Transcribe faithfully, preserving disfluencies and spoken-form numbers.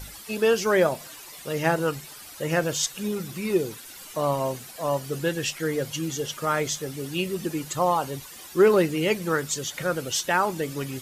Team Israel, they had a they had a skewed view of of the ministry of Jesus Christ, and they needed to be taught. And really, the ignorance is kind of astounding when you